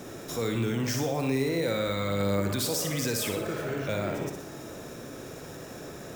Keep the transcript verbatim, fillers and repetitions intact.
Une, une journée euh, de sensibilisation. Euh,